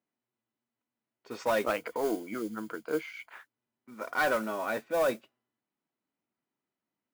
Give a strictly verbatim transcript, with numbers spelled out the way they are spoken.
Just like... Like, oh, you remember this? I don't know. I feel like